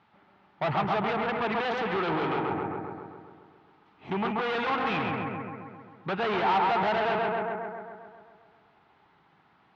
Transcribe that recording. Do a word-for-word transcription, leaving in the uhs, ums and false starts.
और हम सभी अपने परिवेश से जुड़े हुए लोग हैं। ह्यूमन को एलोन नहीं है। बताइए, आपका घर अगर